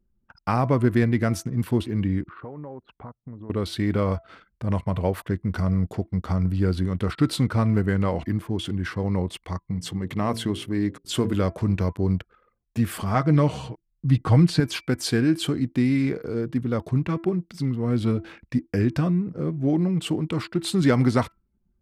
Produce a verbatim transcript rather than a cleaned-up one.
Aber wir werden die ganzen Infos in die Shownotes packen, sodass jeder da noch mal draufklicken kann, gucken kann, wie er sie unterstützen kann. Wir werden da auch Infos in die Shownotes packen zum Ignatiusweg, zur Villa Kunterbund. Die Frage noch, wie kommt es jetzt speziell zur Idee, äh, die Villa Kunterbund bzw. die Elternwohnung äh, zu unterstützen? Sie haben gesagt,